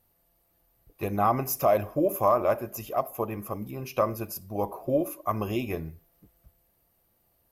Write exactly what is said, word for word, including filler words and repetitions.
Der Namensteil Hofer leitet sich ab von dem Familienstammsitz Burghof am Regen.